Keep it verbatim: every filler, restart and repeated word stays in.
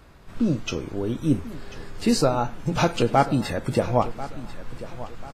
闭嘴为印。其实啊，你把嘴巴闭起来不讲话。